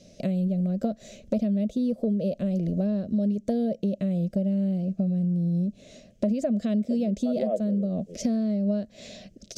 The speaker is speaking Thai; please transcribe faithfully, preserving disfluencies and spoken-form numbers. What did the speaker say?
อย่างน้อยก็ไปทำหน้าที่คุม เอ ไอ หรือว่ามอนิเตอร์ เอ ไอ ก็ได้ประมาณนี้แต่ที่สำคัญคืออย่างที่อาจารย์บอกใช่ว่า